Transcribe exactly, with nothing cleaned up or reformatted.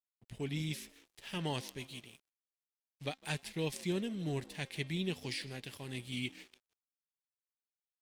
پلیس تماس بگیریم و اطرافیان مرتکبین خشونت خانگی